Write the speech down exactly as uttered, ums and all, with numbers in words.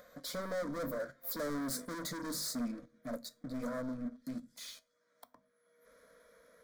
A Chema River flows into the sea at Diani Beach.